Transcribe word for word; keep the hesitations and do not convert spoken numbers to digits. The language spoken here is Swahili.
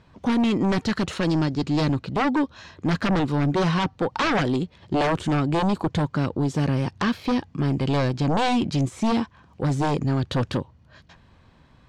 kwani nataka tufanye majadiliano kidogo, na kama nilivyowaambia hapo awali, leo tuna wageni kutoka Wizara ya Afya, Maendeleo ya Jamii, Jinsia, Wazee na Watoto.